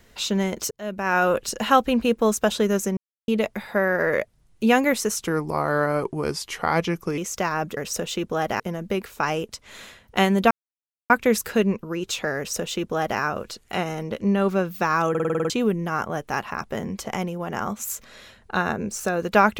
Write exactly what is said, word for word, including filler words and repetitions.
passionate about helping people, especially those in need. Her younger sister, Laura, was tragically stabbed, or so she bled out in a big fight. And the doc- doctors couldn't reach her, so she bled out. And Nova vowed she would not let that happen to anyone else. Um, so the doctor